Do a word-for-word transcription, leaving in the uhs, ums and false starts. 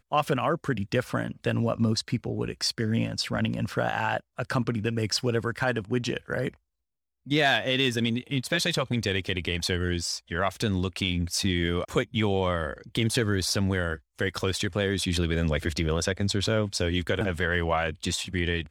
often are pretty different than what most people would experience running infra at a company that makes whatever kind of widget, right? Yeah, it is. I mean, especially talking dedicated game servers, you're often looking to put your game servers somewhere very close to your players, usually within like fifty milliseconds or so. So you've got a very wide distributed